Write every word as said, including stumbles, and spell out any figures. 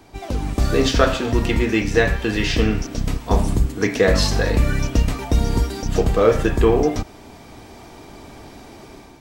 The instructions will give you the exact position of the gas stay for both the door